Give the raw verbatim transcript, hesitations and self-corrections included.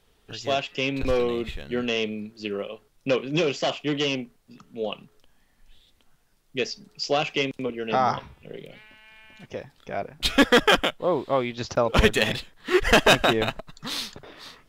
slash game mode your name zero. No, no slash your game one. Yes, slash game mode your name ah. one. There we go. Okay, got it. Whoa! Oh, you just teleported. I did. Thank you.